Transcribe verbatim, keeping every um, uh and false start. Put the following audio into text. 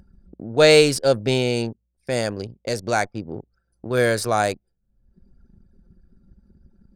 ways of being family as black people, whereas like